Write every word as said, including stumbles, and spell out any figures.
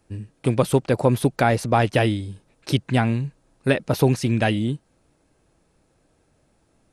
จงประสบแต่ความสุขกายสบายใจคิดหยังและประสงค์สิ่งใด